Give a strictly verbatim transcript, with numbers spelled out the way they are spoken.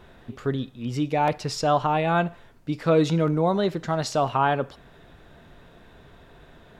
pretty easy guy to sell high on, because, you know, normally if you're trying to sell high on a